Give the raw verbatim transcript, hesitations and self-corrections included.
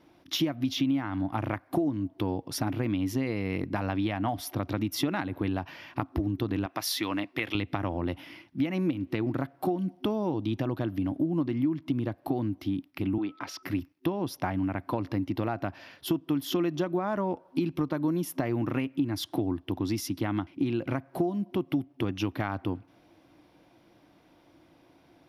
ci avviciniamo al racconto sanremese dalla via nostra tradizionale, quella appunto della passione per le parole. Viene in mente un racconto di Italo Calvino, uno degli ultimi racconti che lui ha scritto, sta in una raccolta intitolata Sotto il sole giaguaro. Il protagonista è un re in ascolto, così si chiama il racconto, tutto è giocato